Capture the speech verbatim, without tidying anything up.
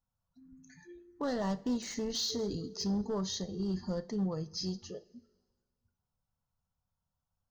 未来必须是以经过审议核定为基准